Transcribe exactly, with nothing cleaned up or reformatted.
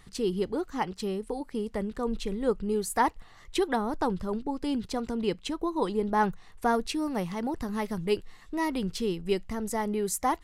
chỉ hiệp ước hạn chế vũ khí tấn công chiến lược New START. Trước đó, Tổng thống Putin trong thông điệp trước Quốc hội Liên bang vào trưa ngày hai mươi mốt tháng hai khẳng định Nga đình chỉ việc tham gia New START